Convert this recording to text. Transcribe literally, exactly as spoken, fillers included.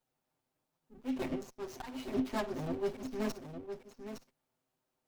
Dickens was actually travelling with his mistress